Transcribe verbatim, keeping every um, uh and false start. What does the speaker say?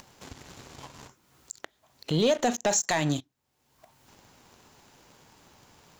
лето в тоскане